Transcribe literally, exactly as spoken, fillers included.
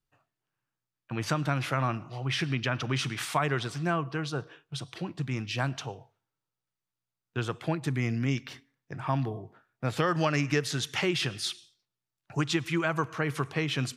And we sometimes frown on, well, we shouldn't be gentle. We should be fighters. It's like, no, there's a, there's a point to being gentle. There's a point to being meek and humble. And the third one he gives is patience, which if you ever pray for patience,